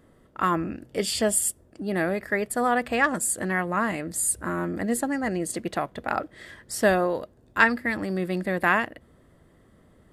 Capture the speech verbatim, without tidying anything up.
Um, it's just, you know, it creates a lot of chaos in our lives, um, and it's something that needs to be talked about. So I'm currently moving through that.